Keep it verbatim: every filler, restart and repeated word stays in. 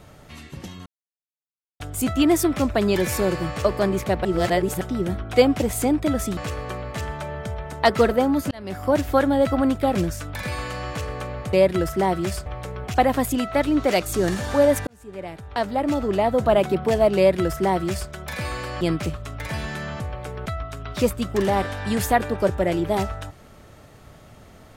Si tienes un compañero sordo o con discapacidad auditiva, ten presente lo siguiente. Acordemos la mejor forma de comunicarnos. Ver los labios. Para facilitar la interacción, puedes considerar hablar modulado para que pueda leer los labios. Gesticular y usar tu corporalidad.